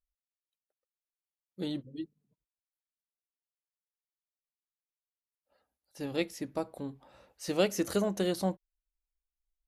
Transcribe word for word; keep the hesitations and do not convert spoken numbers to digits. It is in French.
Oui, bah oui. C'est vrai que c'est pas con. C'est vrai que c'est très intéressant.